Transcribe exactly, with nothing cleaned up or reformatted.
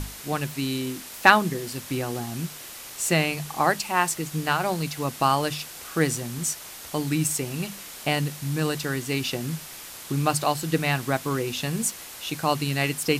one of the founders of B L M, saying our task is not only to abolish prisons, policing, and militarization, we must also demand reparations. She called the United States